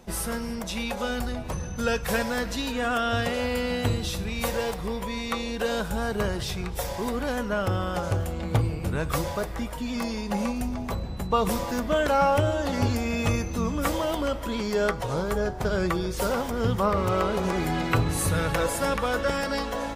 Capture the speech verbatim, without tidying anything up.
संजीवन लखन जियाए, श्री रघुवीर हरषि उर लाए। रघुपति कीन्ही बहुत बड़ाई, तुम मम प्रिय भरत ही सम भाई। सहस बदन